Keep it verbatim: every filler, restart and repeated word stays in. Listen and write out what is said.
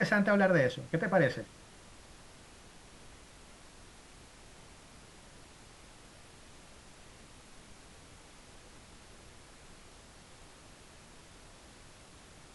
interesante hablar de eso. ¿Qué te parece?